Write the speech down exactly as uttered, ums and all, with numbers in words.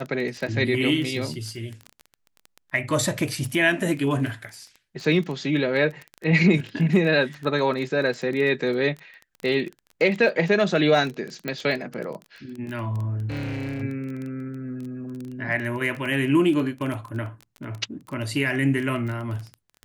esa serie, Dios Sí, sí, mío. sí, sí. Hay cosas que existían antes de que vos nazcas. Eso es imposible. A ver, ¿quién era el protagonista de la serie de T V? El, este, este no salió antes, me suena, pero... No, no. mm, A ver, le voy a poner el único que conozco. No, no. Conocí a Alain Delon nada más.